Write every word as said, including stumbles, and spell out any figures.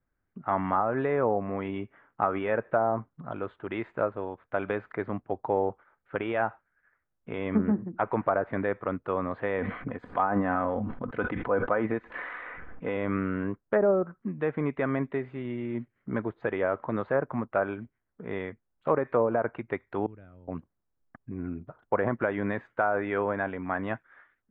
amable o muy abierta a los turistas o tal vez que es un poco fría em, a comparación de pronto, no sé, España o otro tipo de países. Em, pero definitivamente sí me gustaría conocer como tal, eh, sobre todo la arquitectura o, mm, por ejemplo, hay un estadio en Alemania